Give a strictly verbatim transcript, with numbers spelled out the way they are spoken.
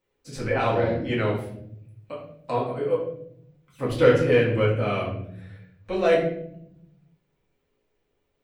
to the album, you know, uh, uh, from start to end. But um, but like